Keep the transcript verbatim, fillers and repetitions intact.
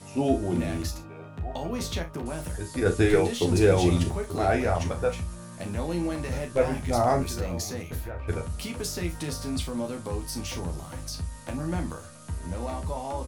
Su Next, always check the weather. E sia se io sto via un mai ambata. And knowing when to head back is part of staying safe. Keep a safe distance from other boats and shorelines. And remember, no alcohol.